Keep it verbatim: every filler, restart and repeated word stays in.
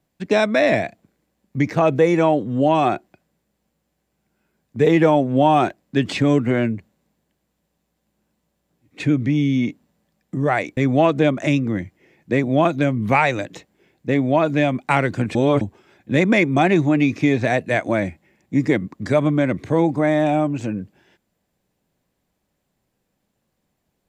got mad because they don't want they don't want the children to be right. They want them angry. They want them violent. They want them out of control. They make money when these kids act that way. You get government programs and